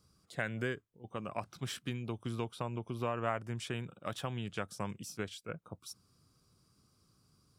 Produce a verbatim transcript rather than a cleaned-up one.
kendi o kadar altmış bin dokuz yüz doksan dokuz dolar verdiğim şeyin açamayacaksam İsveç'te kapısını